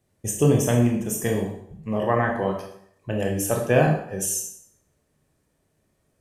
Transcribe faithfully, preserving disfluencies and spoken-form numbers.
Hiztun izan gintezkegu, norbanakoak, baina gizartea ez.